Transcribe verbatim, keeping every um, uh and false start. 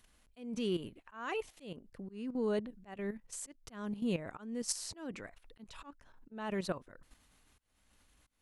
Indeed, I think we would better sit down here on this snowdrift and talk matters over.